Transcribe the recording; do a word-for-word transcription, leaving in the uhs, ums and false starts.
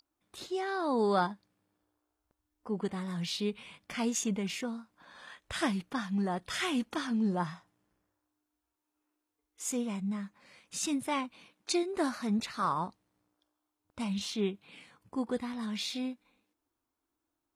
跳啊！咕咕达老师开心地说，太棒了，太棒了！虽然呢，现在真的很吵，但是咕咕达老师